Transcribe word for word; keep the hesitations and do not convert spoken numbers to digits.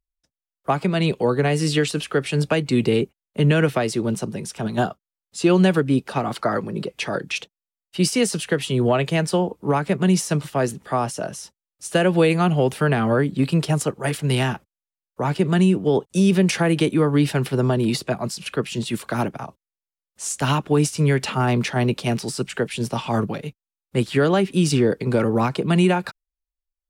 Rocket Money organizes your subscriptions by due date and notifies you when something's coming up, so you'll never be caught off guard when you get charged. If you see a subscription you want to cancel, Rocket Money simplifies the process. Instead of waiting on hold for an hour, you can cancel it right from the app. Rocket Money will even try to get you a refund for the money you spent on subscriptions you forgot about. Stop wasting your time trying to cancel subscriptions the hard way. Make your life easier and go to rocket money dot com.